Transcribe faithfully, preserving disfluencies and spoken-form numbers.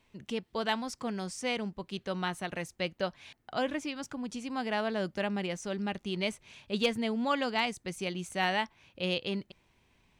que podamos conocer un poquito más al respecto. Hoy recibimos con muchísimo agrado a la doctora María Sol Martínez. Ella es neumóloga especializada eh, en